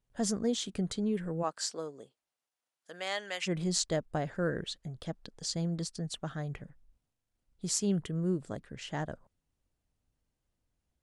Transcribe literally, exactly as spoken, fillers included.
Presently she continued her walk slowly. The man measured his step by hers and kept at the same distance behind her. He seemed to move like her shadow.